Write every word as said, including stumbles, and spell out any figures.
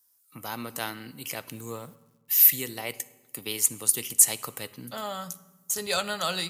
waren wir dann, ich glaube, nur vier Leute gewesen, was wirklich Zeit gehabt hätten. Ah, sind die anderen alle